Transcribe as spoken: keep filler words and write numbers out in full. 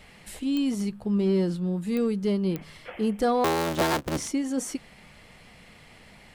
físico mesmo, viu, Idene? Então, ela precisa se